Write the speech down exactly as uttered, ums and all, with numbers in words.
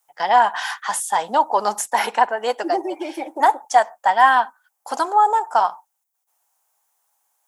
だからはっさいのこの伝え方でとかってなっちゃったら子供はなんか